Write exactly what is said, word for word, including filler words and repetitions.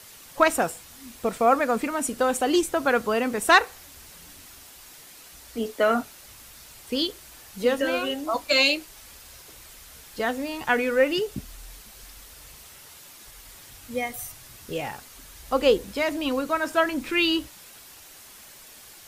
Juezas, por favor me confirman si todo está listo para poder empezar. Listo. ¿Sí? Jasmine. Ok. Jasmine, are you ready? Yes. Yeah. Okay, Jasmine, we're gonna start in three,